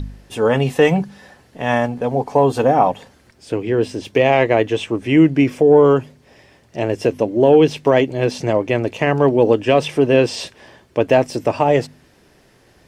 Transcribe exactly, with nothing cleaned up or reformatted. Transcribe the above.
or anything, and then we'll close it out. So here's this bag I just reviewed before, and it's at the lowest brightness. Now again, the camera will adjust for this, but that's at the highest.